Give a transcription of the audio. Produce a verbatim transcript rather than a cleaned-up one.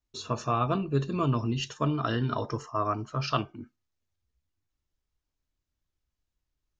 Das Verfahren wird immer noch nicht von allen Autofahrern verstanden.